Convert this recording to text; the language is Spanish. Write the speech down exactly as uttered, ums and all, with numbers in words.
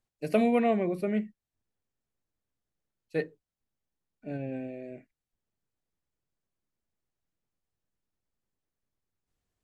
Está muy bueno, me gusta a mí. Sí. Eh,